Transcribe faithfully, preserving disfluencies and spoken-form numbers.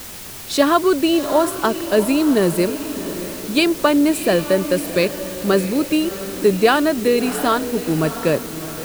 شہاب الدین اوس اکھ عظیٖم نٲظِم ییٚمۍ پننِس سلطنتس پٮ۪ٹھ مضبوٗطی تہٕ دیانت دٲری سان حکوٗمت کٔر۔